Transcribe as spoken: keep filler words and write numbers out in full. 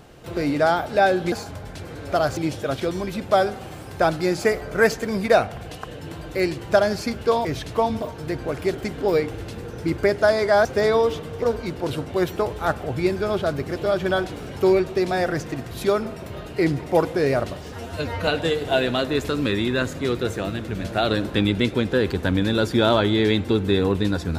Pedirá la administración municipal, también se restringirá el tránsito escombro de cualquier tipo de pipeta de gas, teos y por supuesto acogiéndonos al decreto nacional todo el tema de restricción en porte de armas. Alcalde, además de estas medidas, ¿qué otras se van a implementar, teniendo en cuenta de que también en la ciudad hay eventos de orden nacional?